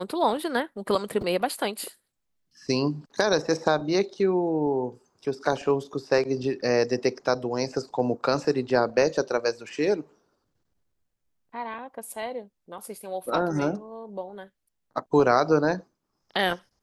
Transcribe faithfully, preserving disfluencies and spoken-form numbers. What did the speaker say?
Muito longe, né? Um quilômetro e meio é bastante. Sim. Cara, você sabia que, o, que os cachorros conseguem de- é, detectar doenças como câncer e diabetes através do cheiro? Caraca, sério? Nossa, eles têm um olfato Aham. muito bom, né? Apurado, né? É.